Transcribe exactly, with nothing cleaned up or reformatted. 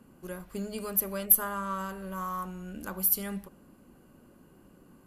quindi di conseguenza la, la questione è un po'...